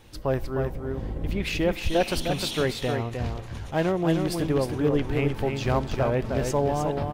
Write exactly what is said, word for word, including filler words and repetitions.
playthrough. Play if you shift, if you that just comes straight, straight down. down. I normally, I normally used to do used a really painful, painful jump, jump that I'd miss a lot.